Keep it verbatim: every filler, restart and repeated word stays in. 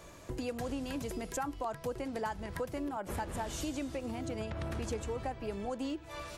PM Modi ने, जिसमें Trump और पुतिन, व्लादिमीर पुतिन और साथ ही साथ शी जिनपिंग हैं, जिन्हें पीछे छोड़कर पीएम मोदी